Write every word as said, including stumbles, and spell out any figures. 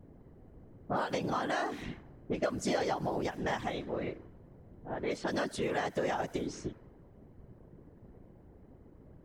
啊，另外咧，你都唔知道有冇人咧係會，啊，你信咗主咧都有一段時。